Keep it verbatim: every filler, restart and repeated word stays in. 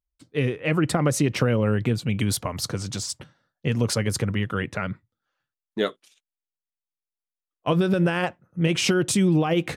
it, every time I see a trailer, it gives me goosebumps because it just it looks like it's going to be a great time. Yep. Other than that, make sure to like,